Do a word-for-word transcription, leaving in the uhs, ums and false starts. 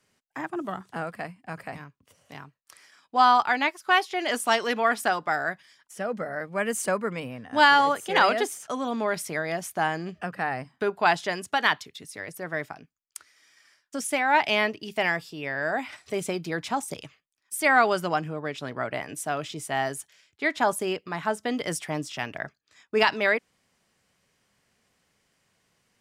I have on a bra. Oh, okay. Okay. Yeah. Yeah. Well, our next question is slightly more sober. Sober? What does sober mean? Well, you know, just a little more serious than okay. boob questions, but not too, too serious. They're very fun. So Sarah and Ethan are here. They say, Dear Chelsea. Sarah was the one who originally wrote in. So she says, Dear Chelsea, my husband is transgender. We got married